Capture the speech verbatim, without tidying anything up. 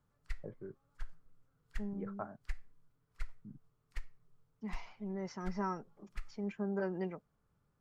还是遗憾。哎，因为想想青春的那种